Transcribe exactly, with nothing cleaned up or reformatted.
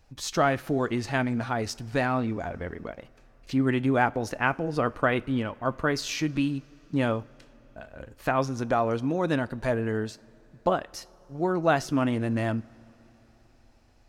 strive for is having the highest value out of everybody. If you were to do apples to apples, our price, you know, our price should be, you know, uh, thousands of dollars more than our competitors, but we're less money than them.